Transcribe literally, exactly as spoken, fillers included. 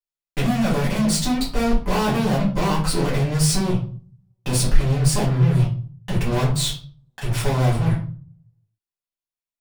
In another instant, the body and box were in the sea, disappearing suddenly, at once, and forever.